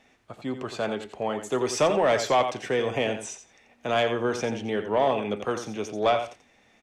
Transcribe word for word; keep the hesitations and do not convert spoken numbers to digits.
a few percentage points. There was somewhere I swapped to Trey Lance and I reverse engineered wrong, and the person just left